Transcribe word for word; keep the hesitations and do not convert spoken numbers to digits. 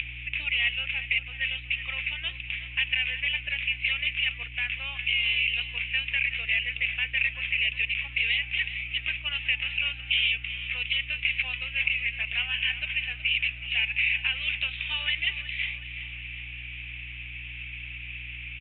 Los hacemos de los micrófonos a través de las transmisiones y aportando eh, los consejos territoriales de paz, de reconciliación y convivencia, y pues conocer nuestros eh, proyectos y fondos de que se está trabajando, pues así vincular adultos jóvenes